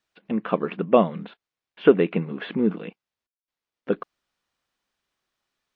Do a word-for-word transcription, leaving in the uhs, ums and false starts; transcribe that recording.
and covers the bones, so they can move smoothly. The